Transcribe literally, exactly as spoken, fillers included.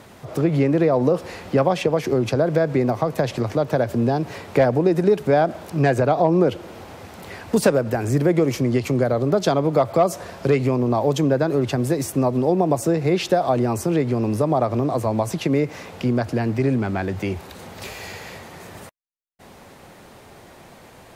Yeni reallıq yavaş-yavaş ölkələr və beynəlxalq təşkilatlar tərəfindən qəbul edilir və nəzərə alınır. Bu səbəbdən zirvə görüşünün yekun qərarında Cənubi Qafqaz regionuna, o cümlədən ölkəmizdə istinadın olmaması heç də alyansın regionumuza marağının azalması kimi qiymətləndirilməməlidir.